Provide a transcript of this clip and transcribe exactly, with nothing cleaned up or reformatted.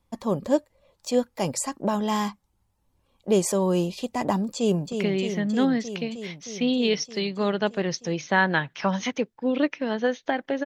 thổn thức trước cảnh sắc bao la. Để rồi khi ta đắm chìm, chìm, que dicen, chìm, no, chìm, es que chìm, sí, chìm, estoy chìm, gorda, chìm, pero estoy sana. ¿Cómo se te ocurre que vas a estar pesada?